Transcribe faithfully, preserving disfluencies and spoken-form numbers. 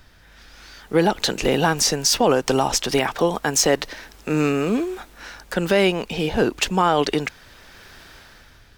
Reluctantly, Lansin swallowed the last of the apple and said, "Mm?" conveying, he hoped, mild interest.